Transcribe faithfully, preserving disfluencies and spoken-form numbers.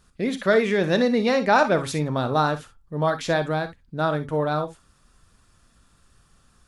He's crazier than any Yank I've ever seen in my life, remarked Shadrach, nodding toward Alf.